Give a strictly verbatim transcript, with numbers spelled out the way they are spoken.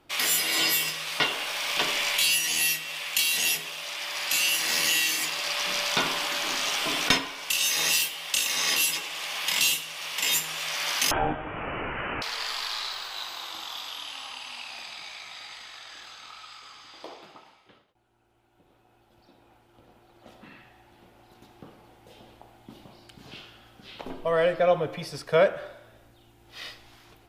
Alright, I got all my pieces cut.